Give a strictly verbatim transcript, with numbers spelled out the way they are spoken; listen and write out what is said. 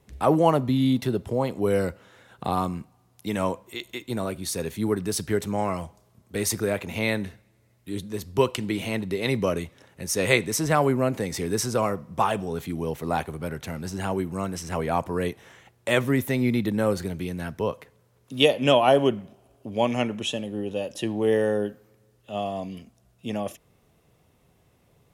I want to be to the point where, um, you know, it, it, you know, like you said, if you were to disappear tomorrow, basically I can hand, this book can be handed to anybody and say, hey, this is how we run things here. This is our Bible, if you will, for lack of a better term. This is how we run. This is how we operate. Everything you need to know is going to be in that book. Yeah, no, I would one hundred percent agree with that, to where, um, you know, if